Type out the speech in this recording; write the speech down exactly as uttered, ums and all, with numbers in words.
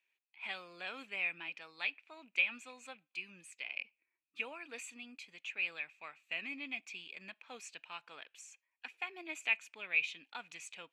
Hello there, my delightful damsels of doomsday. You're listening to the trailer for Femininity in the Post-Apocalypse, a feminist exploration of dystopia.